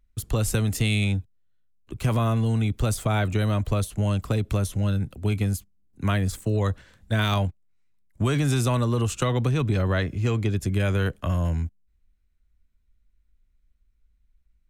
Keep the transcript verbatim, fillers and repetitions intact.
was plus seventeen. Kevon Looney plus five. Draymond plus one. Klay plus one. Wiggins minus four. Now, Wiggins is on a little struggle, but he'll be all right. He'll get it together. Um,